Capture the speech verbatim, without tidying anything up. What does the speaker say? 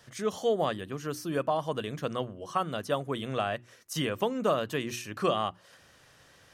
之后啊，也就是四月八号的凌晨呢，武汉呢将会迎来解封的这一时刻啊。